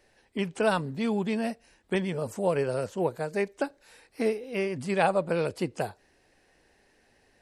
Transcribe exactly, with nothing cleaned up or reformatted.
Il tram di Udine veniva fuori dalla sua casetta e, e girava per la città.